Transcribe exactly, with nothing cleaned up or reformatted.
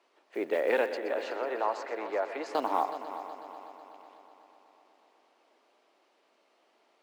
في دائرة الأشغال العسكرية في صنعاء.